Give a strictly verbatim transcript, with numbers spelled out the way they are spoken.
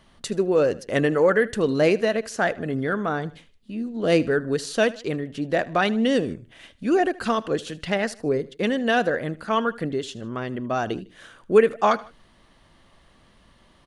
to the woods. And in order to allay that excitement in your mind, you labored with such energy that by noon you had accomplished a task which, in another and calmer condition of mind and body, would have